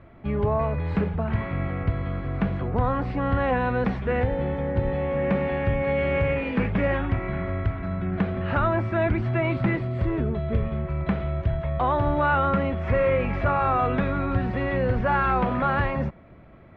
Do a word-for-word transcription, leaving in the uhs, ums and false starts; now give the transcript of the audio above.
You ought to buy, so once you never stay again. How is every stage is to be? All while it takes or loses our minds.